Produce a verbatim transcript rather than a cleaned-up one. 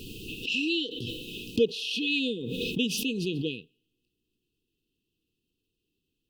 help but share these things of God.